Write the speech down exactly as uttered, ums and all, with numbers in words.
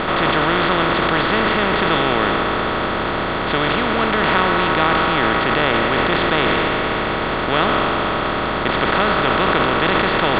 to Jerusalem to present him to the Lord. So if you wonder how we got here today with this baby, well, it's because the book of Leviticus told